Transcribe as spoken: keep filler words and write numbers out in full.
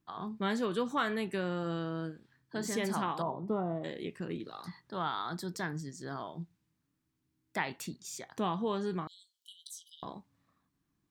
啊，没关系，我就换那个鹤仙草冻，对，也可以啦。对啊，就暂时之后代替一下。对啊，或者是马哦，